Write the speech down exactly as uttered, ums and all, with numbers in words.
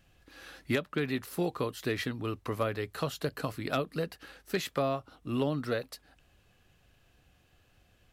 The upgraded forecourt station will provide a Costa coffee outlet, fish bar, laundrette